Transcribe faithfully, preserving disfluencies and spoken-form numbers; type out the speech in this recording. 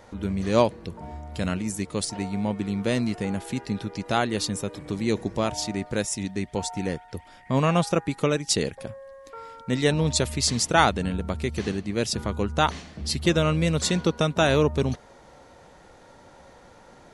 duemilaotto, che analizza i costi degli immobili in vendita e in affitto in tutta Italia senza tuttavia occuparsi dei prezzi dei posti letto, ma una nostra piccola ricerca. Negli annunci affissi in strada e nelle bacheche delle diverse facoltà si chiedono almeno centottanta euro per un